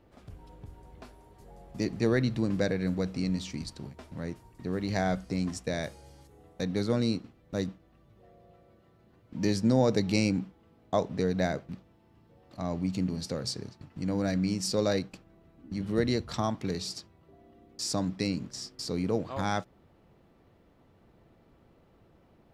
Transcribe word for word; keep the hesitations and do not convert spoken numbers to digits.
they're already doing better than what the industry is doing, right? They already have things that, like, there's only, like, there's no other game out there that uh, we can do in Star Citizen. You know what I mean? So, like, you've already accomplished some things, so you don't oh. have